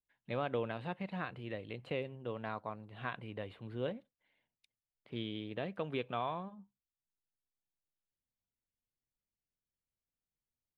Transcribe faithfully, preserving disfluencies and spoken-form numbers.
Nếu mà đồ nào sắp hết hạn thì đẩy lên trên, đồ nào còn hạn thì đẩy xuống dưới. Thì đấy, công việc nó